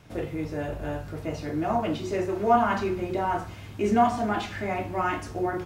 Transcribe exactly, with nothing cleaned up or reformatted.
who's a, a professor at Melbourne, she says that what R T P does is not so much create rights or